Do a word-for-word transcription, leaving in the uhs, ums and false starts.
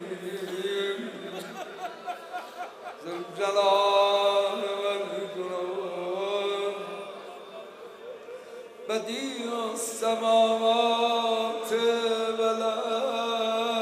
الجلال والإكرام بديع السماوات